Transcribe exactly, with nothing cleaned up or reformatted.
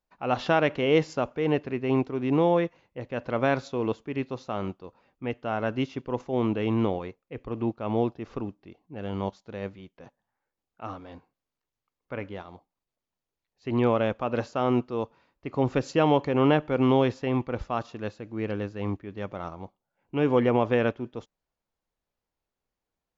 a lasciare che essa penetri dentro di noi e che attraverso lo Spirito Santo metta radici profonde in noi e produca molti frutti nelle nostre vite. Amen. Preghiamo. Signore, Padre Santo, ti confessiamo che non è per noi sempre facile seguire l'esempio di Abramo. Noi vogliamo avere tutto